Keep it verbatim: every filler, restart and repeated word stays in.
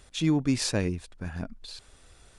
She will be saved, perhaps.